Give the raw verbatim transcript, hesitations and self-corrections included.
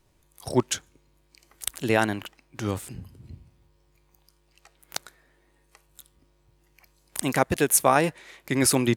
Ruth lernen dürfen. In Kapitel zwei ging es um die